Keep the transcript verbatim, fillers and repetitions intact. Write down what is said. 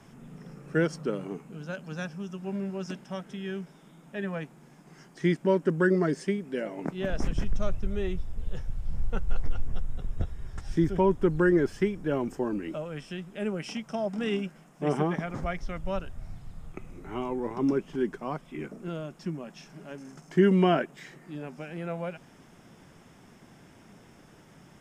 Krista. Was that was that who the woman was that talked to you? Anyway. She's supposed to bring my seat down. Yeah, so she talked to me. She's supposed to bring a seat down for me. Oh, is she? Anyway, she called me. They uh-huh. said they had a bike, so I bought it. How, how much did it cost you? Uh, too much. I'm, too much. You know, but you know what?